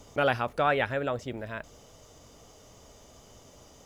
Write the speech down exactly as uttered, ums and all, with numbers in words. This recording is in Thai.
นั่นแหละครับก็อยากให้ไปลองชิมนะฮะ